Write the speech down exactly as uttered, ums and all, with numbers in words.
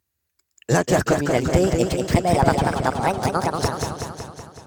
L'intercommunalité est une très belle aventure contemporaine qui manque à mon sens.